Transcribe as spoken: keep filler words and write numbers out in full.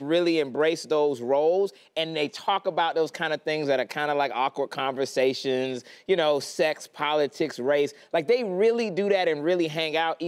really embrace those roles, and they talk about those kind of things that are kind of like awkward conversations, you know, sex, politics, race. Like, they really do that and really hang out.